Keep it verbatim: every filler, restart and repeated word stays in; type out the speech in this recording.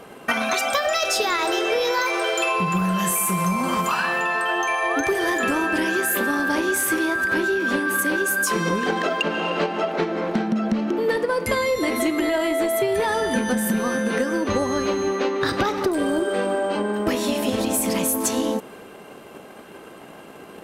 А что вначале было? Было слово. Было доброе слово, и свет появился из тьмы. Над водой, над землей засиял небосвод голубой. А потом появились растения.